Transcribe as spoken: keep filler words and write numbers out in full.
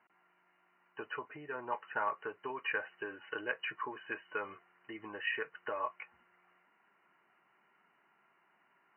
The torpedo knocked out the "Dorchester's" electrical system, leaving the ship dark.